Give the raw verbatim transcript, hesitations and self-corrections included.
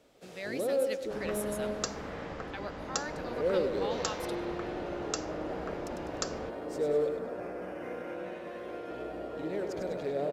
I'm very Let's sensitive to criticism. I work hard to overcome all obstacles. So, you can hear it's kind of chaotic.